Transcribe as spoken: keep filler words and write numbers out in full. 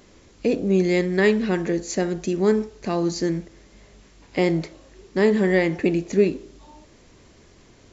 eight million nine hundred seventy one thousand and nine hundred and twenty three